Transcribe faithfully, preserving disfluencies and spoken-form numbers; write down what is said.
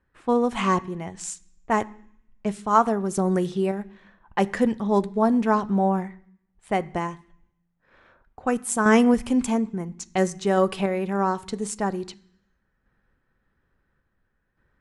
full of happiness, that, if Father was only here, I couldn't hold one drop more, said Beth, quite sighing with contentment as Joe carried her off to the study to